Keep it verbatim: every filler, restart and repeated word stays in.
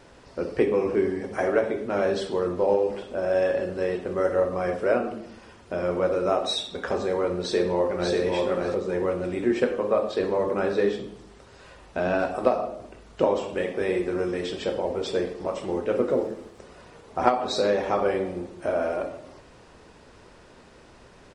that people who I recognise were involved uh, in the, the murder of my friend, uh, whether that's because they were in the same organisation or because they were in the leadership of that same organisation. Uh, and that does make the, the relationship obviously much more difficult. I have to say, having uh,